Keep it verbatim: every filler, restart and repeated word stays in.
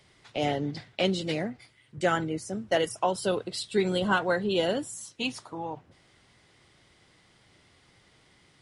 and engineer, John Newsom, that it's also extremely hot where he is. He's cool.